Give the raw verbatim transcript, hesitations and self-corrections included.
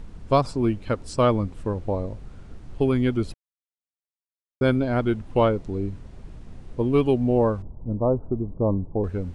Vasily kept silent for a while, pulling at his then added quietly, "A little more, and I should have done for him."